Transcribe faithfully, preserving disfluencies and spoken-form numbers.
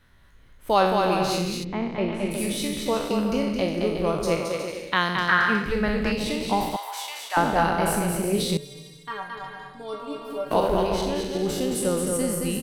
formulation and execution for Indian Agro project and implementation of data assimilation and modeling for operational ocean services.